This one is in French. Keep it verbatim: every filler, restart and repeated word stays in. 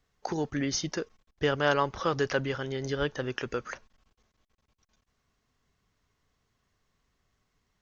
court au plébiscite, permet à l'empereur d'établir un lien direct avec le peuple.